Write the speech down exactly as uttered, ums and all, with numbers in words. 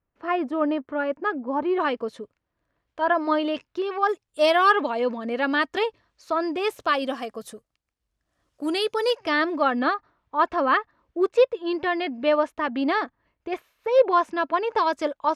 Wifi जोड्ने प्रयत्न गरिरहेको छु तर मैले केवल एरर भयो भनेर मात्रै सन्देश पाइरहेको छु। कुनै पनि काम गर्न अथवा उचित इन्टरनेट व्यवस्था बिना त्यसै बस्न पनि त अचेल